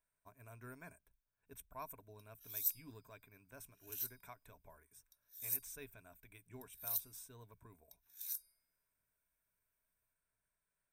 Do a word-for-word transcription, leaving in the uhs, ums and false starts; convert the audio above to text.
in under a minute. It's profitable enough to make you look like an investment wizard at cocktail parties, and it's safe enough to get your spouse's seal of approval.